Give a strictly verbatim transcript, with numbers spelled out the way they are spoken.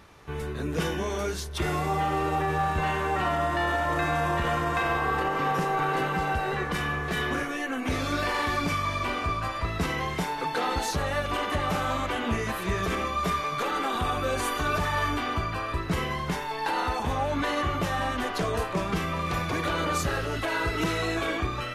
And there was joy We're in a new land We're gonna settle down and live here Gonna harvest the land Our home in Manitoba We're gonna settle down here